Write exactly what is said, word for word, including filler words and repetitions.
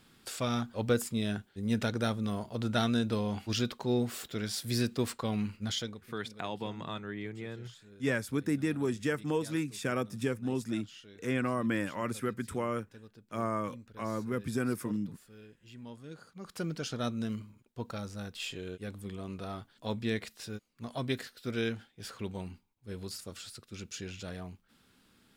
Trwa obecnie nie tak dawno oddany do użytku, który jest wizytówką naszego first album on Reunion. Yes, what they did was Jeff Mosley, shout out to Jeff Mosley, A and R man, artist repertoire, uh, uh, representative from zimowych. No chcemy też radnym pokazać, jak wygląda obiekt, no obiekt, który jest chlubą województwa, wszyscy, którzy przyjeżdżają.